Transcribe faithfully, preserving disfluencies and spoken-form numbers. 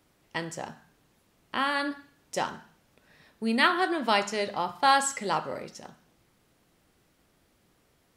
Enter. And done. We now have invited our first collaborator.